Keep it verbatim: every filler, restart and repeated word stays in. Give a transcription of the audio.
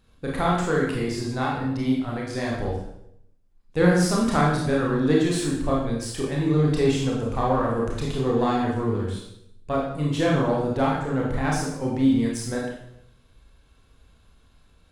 The contrary case is not indeed unexampled. There has sometimes been a religious repugnance to any limitation of the power of a particular line of rulers, but, in general, the doctrine of passive obedience meant